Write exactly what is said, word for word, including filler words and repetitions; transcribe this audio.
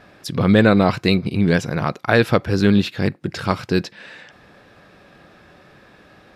Sie über Männer nachdenken, irgendwie als eine Art Alpha-Persönlichkeit betrachtet.